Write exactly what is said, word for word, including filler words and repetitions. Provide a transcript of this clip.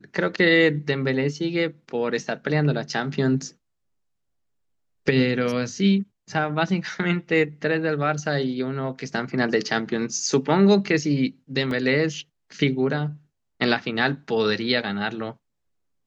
Creo que Dembélé sigue por estar peleando la Champions, pero sí, o sea, básicamente tres del Barça y uno que está en final de Champions. Supongo que si Dembélé es figura en la final, podría ganarlo,